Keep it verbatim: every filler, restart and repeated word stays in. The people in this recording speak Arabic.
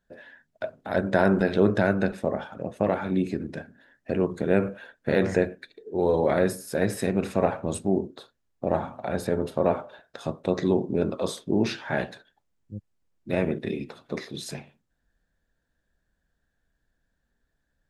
انت عندك لو انت عندك فرح، لو فرح ليك انت، حلو الكلام، في تمام. عيلتك، و- وعايز عايز تعمل فرح مظبوط، فرح عايز تعمل فرح تخطط له من اصلوش حاجة، نعمل ايه؟ تخطط له ازاي؟